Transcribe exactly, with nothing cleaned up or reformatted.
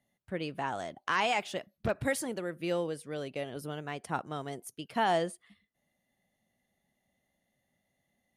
pretty valid. I actually, but personally, the reveal was really good. It was one of my top moments because